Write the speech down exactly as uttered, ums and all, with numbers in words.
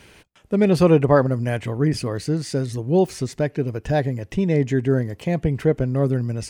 The Minnesota Department of Natural Resources says the wolf suspected of attacking a teenager during a camping trip in northern Minnesota